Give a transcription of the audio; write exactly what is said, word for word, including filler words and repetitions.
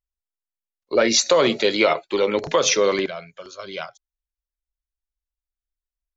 La història té lloc durant l'ocupació de l'Iran pels aliats.